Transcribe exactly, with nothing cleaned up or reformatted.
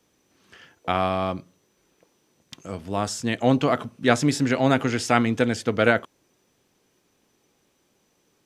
A vlastne on to, ako, ja si myslím, že on akože sám internet si to bere ako